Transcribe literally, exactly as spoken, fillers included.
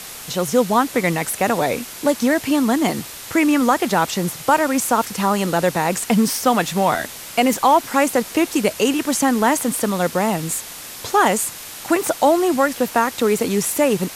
essentials you'll want for your next getaway, like European linen, premium luggage options, buttery soft Italian leather bags, and so much more. And is all priced at fifty to eighty percent less than similar brands. Plus, Quince only works with factories that use safe and